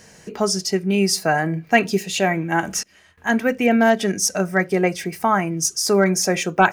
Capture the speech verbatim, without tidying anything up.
Positive news, Fern. Thank you for sharing that. And with the emergence of regulatory fines, soaring social backlash,